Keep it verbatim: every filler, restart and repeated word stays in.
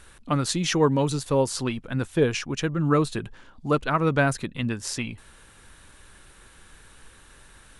On the seashore, Moses fell asleep, and the fish, which had been roasted, leapt out of the basket into the sea.